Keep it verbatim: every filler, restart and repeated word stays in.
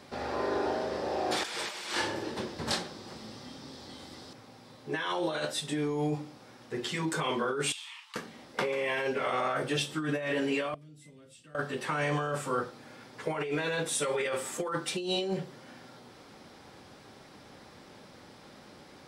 Now let's do the cucumbers, and uh, I just threw that in the oven, so let's start the timer for twenty minutes. So we have fourteen.